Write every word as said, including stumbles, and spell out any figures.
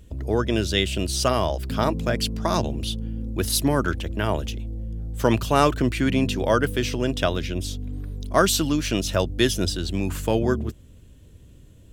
organizations solve complex problems with smarter technology. From cloud computing to artificial intelligence, our solutions help businesses move forward with